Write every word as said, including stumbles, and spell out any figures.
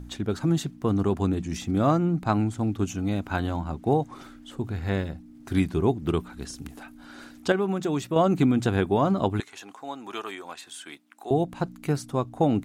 칠백삼십 번으로 보내주시면 방송 도중에 반영하고 소개해 드리도록 노력하겠습니다. 짧은 문자 오십 원, 긴 문자 백 원, 어플리케이션 콩은 무료로 이용하실 수 있고 팟캐스트와 콩,